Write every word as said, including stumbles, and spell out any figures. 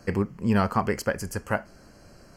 able, you know, I can't be expected to prep